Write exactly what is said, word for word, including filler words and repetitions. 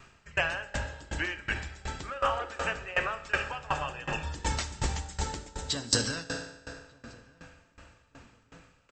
Cəncədə